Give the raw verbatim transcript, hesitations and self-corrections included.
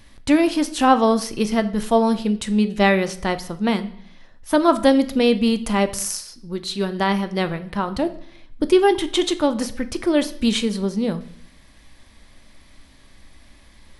During his travels, it had befallen him to meet various types of men. Some of them it may be types which you and I have never encountered, but even to Chichikov this particular species was new.